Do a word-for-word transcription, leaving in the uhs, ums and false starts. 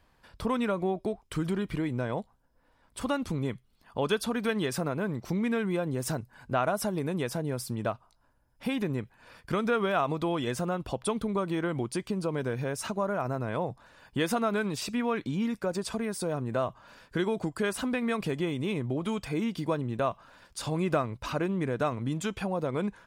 토론이라고 꼭 둘둘일 필요 있나요? 초단풍님, 어제 처리된 예산안은 국민을 위한 예산, 나라 살리는 예산이었습니다. 헤이드님, 그런데 왜 아무도 예산안 법정 통과기일을 못 지킨 점에 대해 사과를 안 하나요? 예산안은 십이월 이일까지 처리했어야 합니다. 그리고 국회 삼백 명 개개인이 모두 대의기관입니다. 정의당, 바른미래당, 민주평화당은